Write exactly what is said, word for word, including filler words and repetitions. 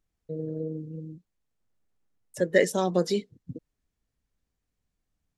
مم، تصدقي صعبة دي.